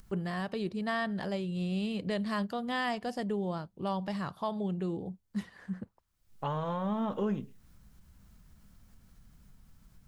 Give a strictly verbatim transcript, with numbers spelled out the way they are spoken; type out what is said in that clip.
คุณนะไปอยู่ที่นั่นอะไรอย่างนี้เดินทางก็ง่ายก็สะดวกลองไปหาข้อมูลดูอ๋อเอ้ย